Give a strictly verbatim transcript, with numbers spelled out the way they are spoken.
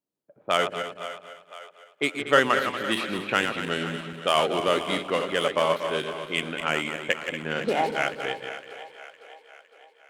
So it, it's very much a traditional changing room style, although you've got Yellow Bastard in a sexy nurse's Yeah. outfit.